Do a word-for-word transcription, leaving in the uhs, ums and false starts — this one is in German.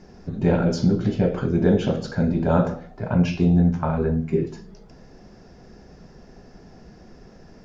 der als möglicher Präsidentschaftskandidat der anstehenden Wahlen gilt.